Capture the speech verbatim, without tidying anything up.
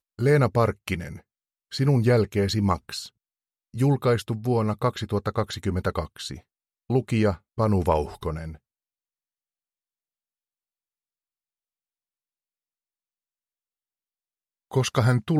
Leena Parkkinen, sinun jälkeesi Max. Julkaistu vuonna kaksituhattakaksikymmentäkaksi. Lukija Panu Vauhkonen. Koska hän tuli